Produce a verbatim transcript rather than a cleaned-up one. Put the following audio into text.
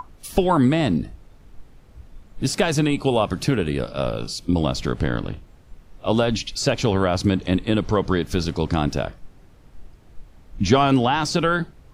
for men. This guy's an equal opportunity uh, molester, apparently. Alleged sexual harassment and inappropriate physical contact. John Lasseter